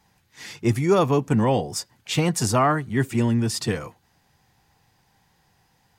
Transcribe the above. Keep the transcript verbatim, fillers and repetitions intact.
If you have open roles, chances are you're feeling this too.